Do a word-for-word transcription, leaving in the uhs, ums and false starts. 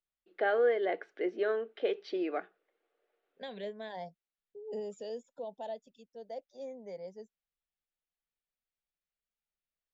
De la expresión qué chiva. No, hombre, es madre. Eso es como para chiquitos de kinder, eso es